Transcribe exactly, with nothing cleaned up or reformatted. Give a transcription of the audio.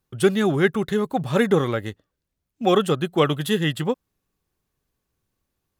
ଓଜନିଆ ୱେଟ୍ ଉଠେଇବାକୁ ଭାରି ଡର ଲାଗେ । ମୋର ଯଦି କୁଆଡ଼ୁ କିଛି ହେଇଯିବ!